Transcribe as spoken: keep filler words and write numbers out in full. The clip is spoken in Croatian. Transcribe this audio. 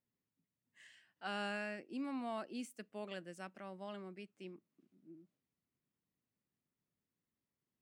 Uh, imamo iste poglede, zapravo volimo biti